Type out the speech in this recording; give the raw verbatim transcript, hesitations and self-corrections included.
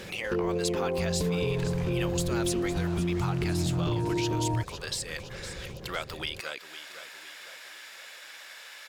here on this podcast feed. You know, we'll still have some regular movie podcasts as well. We're just going to sprinkle this in throughout the week. Like,